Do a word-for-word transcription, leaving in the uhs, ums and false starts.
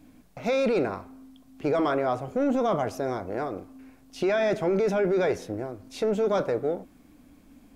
해일이나 비가 많이 와서 홍수가 발생하면 지하에 전기 설비가 있으면 침수가 되고